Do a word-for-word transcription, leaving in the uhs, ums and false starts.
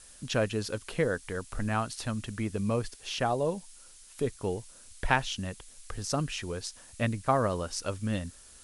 judges of character pronounced him to be the most shallow, fickle, passionate, presumptuous, and garrulous of men.